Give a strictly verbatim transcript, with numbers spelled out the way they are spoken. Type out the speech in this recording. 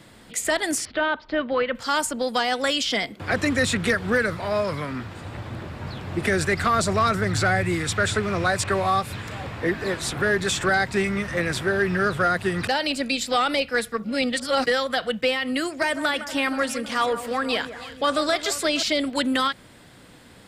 Sudden stops to avoid a possible violation. I think they should get rid of all of them because they cause a lot of anxiety, especially when the lights go off. It, it's very distracting and it's very nerve-wracking. The Huntington Beach lawmakers proposed a bill that would ban new red light cameras in California, while the legislation would not